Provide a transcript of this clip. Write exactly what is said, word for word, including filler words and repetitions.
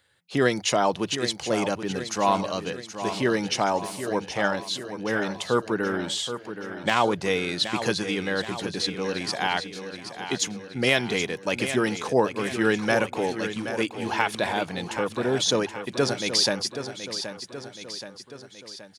Hearing child, which hearing is played child, up in the drama of it, the hearing child for parents, where interpreters nowadays, because of the Americans with Disabilities Act, it's mandated. Like if you're in court or if you're in medical, like you they, you have to have an interpreter. So it, it doesn't make sense. It doesn't make sense. It doesn't make sense. It doesn't make sense.